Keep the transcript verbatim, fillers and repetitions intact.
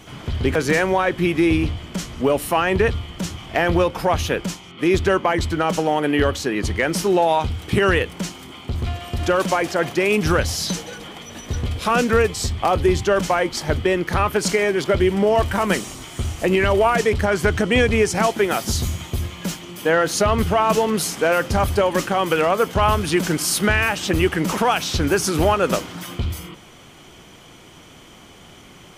because the N Y P D will find it and will crush it. These dirt bikes do not belong in New York City. It's against the law, period. Dirt bikes are dangerous. Hundreds of these dirt bikes have been confiscated. There's going to be more coming. And you know why? Because the community is helping us. There are some problems that are tough to overcome, but there are other problems you can smash and you can crush, and this is one of them.